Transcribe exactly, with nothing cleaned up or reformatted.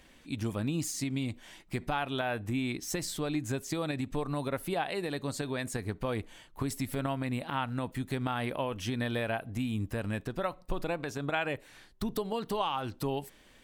I giovanissimi, che parla di sessualizzazione, di pornografia e delle conseguenze che poi questi fenomeni hanno più che mai oggi nell'era di internet. Però potrebbe sembrare tutto molto alto.